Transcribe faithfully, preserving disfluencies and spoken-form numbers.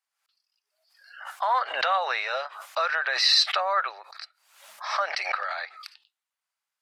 Aunt Dahlia uttered a startled, hunting cry.